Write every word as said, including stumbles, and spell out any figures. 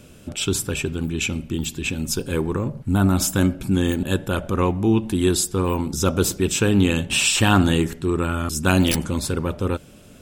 trzysta siedemdziesiąt pięć tysięcy euro. Na następny etap robót jest to zabezpieczenie ściany, która zdaniem konserwatora